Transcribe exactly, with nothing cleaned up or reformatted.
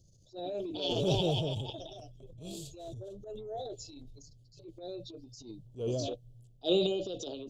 So anyway, yeah, then, then you are a team. It's take advantage of the team. Yeah, yeah. I don't know if that's one hundred